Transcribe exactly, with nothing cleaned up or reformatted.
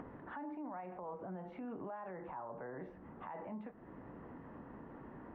Hunting rifles in the two latter calibers had inter